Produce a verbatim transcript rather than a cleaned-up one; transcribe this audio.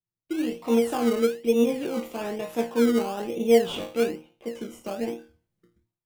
kommer sannolikt bli ny ordförande för Kommunal i Jönköping på tisdagen.